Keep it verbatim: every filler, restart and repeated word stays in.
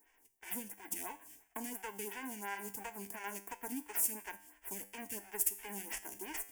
Link na nią, ona jest do obejrzenia na YouTube'owym kanale Copernicus Center for Interdisciplinary Studies.